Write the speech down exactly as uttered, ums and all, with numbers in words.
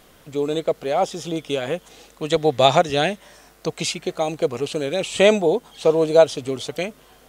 जोड़ने का प्रयास इसलिए किया है कि जब वो बाहर जाएं तो किसी के काम के भरोसे नहीं रहें, स्वयं वो स्वरोजगार से जुड़ सकें।